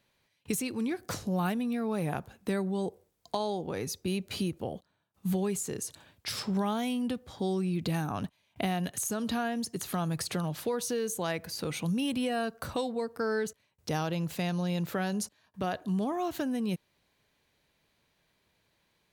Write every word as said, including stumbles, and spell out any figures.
You see, when you're climbing your way up, there will always be people, voices, trying to pull you down. And sometimes it's from external forces like social media, coworkers, doubting family and friends, but more often than you